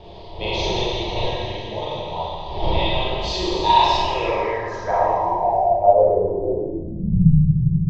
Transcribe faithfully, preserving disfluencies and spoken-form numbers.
Make sure that you can't use more than one. And number two, ask for